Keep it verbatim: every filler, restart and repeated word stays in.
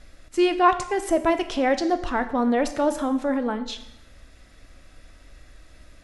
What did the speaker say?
So you've got to go sit by the carriage in the park while Nurse goes home for her lunch.